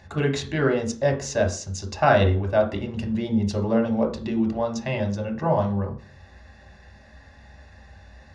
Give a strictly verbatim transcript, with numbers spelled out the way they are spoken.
could experience excess and satiety without the inconvenience of learning what to do with one's hands in a drawing room.